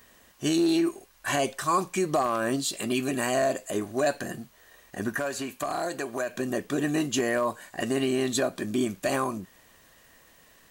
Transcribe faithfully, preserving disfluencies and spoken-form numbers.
He had concubines and even had a weapon. And because he fired the weapon, they put him in jail, and then he ends up in being found.